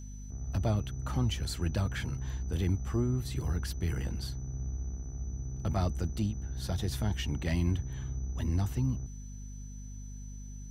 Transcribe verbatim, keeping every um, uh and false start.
About conscious reduction that improves your experience. About the deep satisfaction gained when nothing